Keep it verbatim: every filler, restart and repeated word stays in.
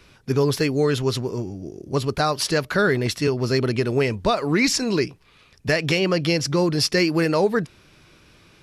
the Golden State Warriors was was without Steph Curry, and they still was able to get a win. But recently, that game against Golden State went in over.